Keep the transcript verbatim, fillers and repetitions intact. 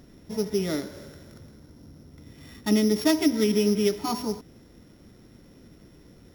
of the earth. And in the second reading, the Apostle